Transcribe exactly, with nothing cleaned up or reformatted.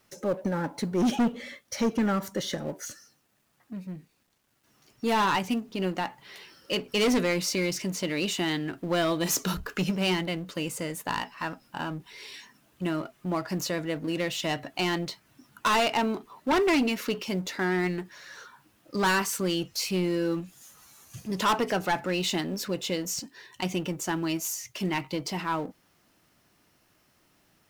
book not to be taken off the shelves. Mm-hmm. Yeah, I think, you know, that it, it is a very serious consideration. Will this book be banned in places that have, um, you know, more conservative leadership? And I am wondering if we can turn lastly to the topic of reparations, which is, I think, in some ways connected to how